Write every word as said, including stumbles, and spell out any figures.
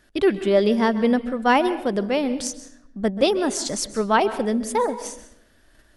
It would really have been a providing for the parents, but they must just provide for themselves.